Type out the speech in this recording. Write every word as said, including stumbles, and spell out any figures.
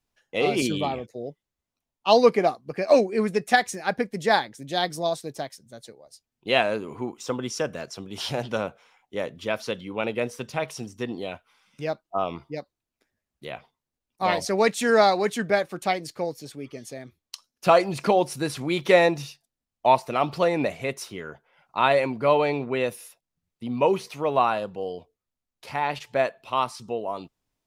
hey. uh, survivor pool. I'll look it up because oh, it was the Texans. I picked the Jags. The Jags lost to the Texans. That's who it was. Yeah, who somebody said that. Somebody said the yeah. Jeff said you went against the Texans, didn't you? Yep. Um. Yep. Yeah. All well, right. So what's your uh, what's your bet for Titans Colts this weekend, Sam? Titans Colts this weekend, Austin. I'm playing the hits here. I am going with the most reliable cash bet possible on